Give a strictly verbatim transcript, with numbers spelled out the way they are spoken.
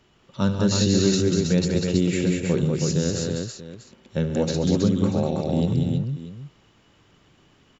under serious investigation for incest and was even called in